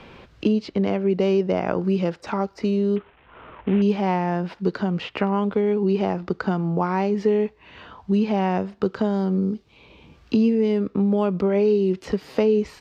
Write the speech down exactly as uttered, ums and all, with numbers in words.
Each and every day that we have talked to you, we have become stronger. We have become wiser. We have become even more brave to face